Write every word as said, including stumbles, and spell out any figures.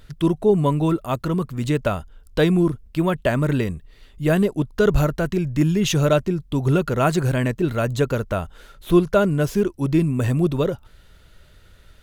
तुर्को मंगोल आक्रमक विजेता तैमूर किंवा टॅमरलेन याने उत्तर भारतातील दिल्ली शहरातील तुघलक राजघराण्यातील राज्यकर्ता सुलतान नसीर उदिन महमूदवर हल्ला चढवला.